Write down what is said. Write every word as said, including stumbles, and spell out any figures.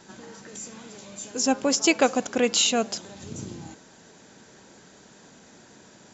запусти как открыть счет